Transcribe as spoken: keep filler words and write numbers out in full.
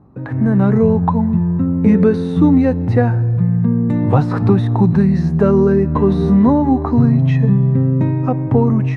Ненароком і без сум'яття вас хтось кудись далеко знову кличе, а поруч